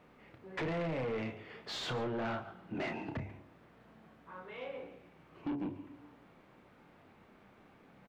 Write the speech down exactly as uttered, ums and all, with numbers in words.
Cree solamente. Amén.